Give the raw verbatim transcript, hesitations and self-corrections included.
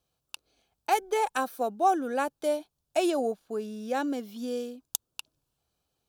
Ede afɔ bɔlu la te eye wòƒoe yi yame vie.